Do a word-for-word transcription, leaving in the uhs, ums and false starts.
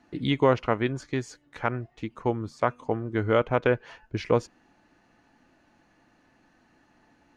Igor Strawinskys Canticum Sacrum gehört hatte, beschloss